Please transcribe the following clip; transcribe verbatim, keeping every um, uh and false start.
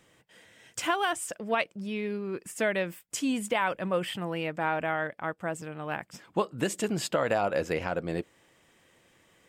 Tell us what you sort of teased out emotionally about our, our president-elect. Well, this didn't start out as a how to manipulate